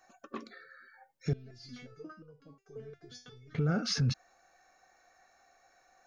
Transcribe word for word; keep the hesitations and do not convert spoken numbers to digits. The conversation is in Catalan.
El legislador no pot poder destruir-la sense